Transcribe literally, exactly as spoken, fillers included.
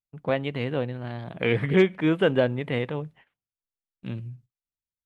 quen như thế rồi nên là ừ, cứ cứ dần dần như thế thôi. Ừ.